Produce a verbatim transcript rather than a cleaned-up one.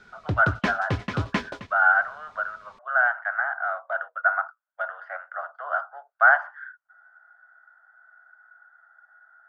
Aku baru jalan itu baru baru dua bulan karena uh, baru pertama baru sempro tuh aku pas